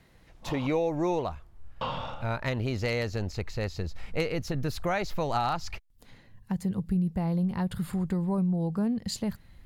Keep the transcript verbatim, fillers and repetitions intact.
to your ruler uh, and his heirs and successors. It's a disgraceful ask. Uit een opiniepeiling uitgevoerd door Roy Morgan slecht